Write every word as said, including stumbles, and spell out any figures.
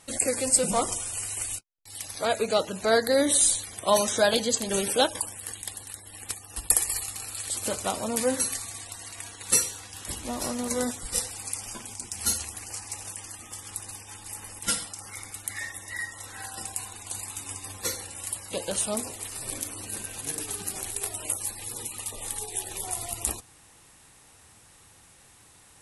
Cooking so far. Right, we got the burgers almost ready, just need a wee flip. Just flip that one over. That one over. Get this one.